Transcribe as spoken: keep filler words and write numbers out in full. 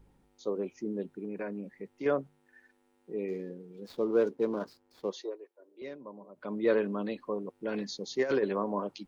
sobre el fin del primer año de gestión, eh, resolver temas sociales también. Vamos a cambiar el manejo de los planes sociales, le vamos a quitar